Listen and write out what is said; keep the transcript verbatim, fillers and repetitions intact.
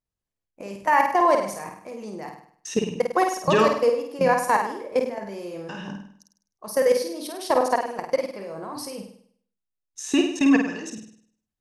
Está, está buena esa, es linda. Sí. Después, otra Yo, que vi que va a salir es la de. ajá. O sea, de Ginny Jones ya va a salir la tres, creo, ¿no? Sí. Sí, sí, me parece.